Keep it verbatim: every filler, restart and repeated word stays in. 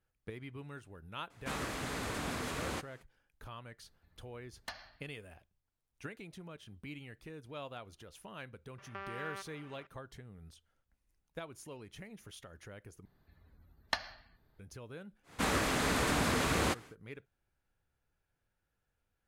Baby boomers were not down with Star Trek, comics, toys, any of that. Drinking too much and beating your kids, well, that was just fine, but don't you dare say you like cartoons. That would slowly change for Star Trek as the... Until then, that made it...